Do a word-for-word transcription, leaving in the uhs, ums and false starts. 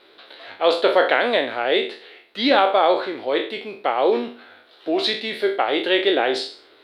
aus der Vergangenheit, die aber auch im heutigen Bauen positive Beiträge leisten.